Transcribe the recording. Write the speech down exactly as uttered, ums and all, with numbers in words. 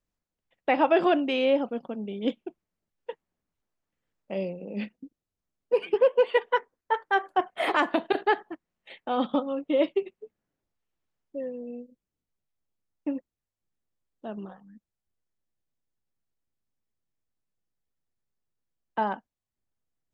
แต่เขาเป็นคนดีเขาเป็นคนดีเอออ๋อโอเคเออประมาณอ่ะ